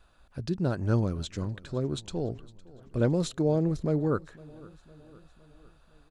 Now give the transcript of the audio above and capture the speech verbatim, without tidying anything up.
I did not know I was drunk till I was told, but I must go on with my work.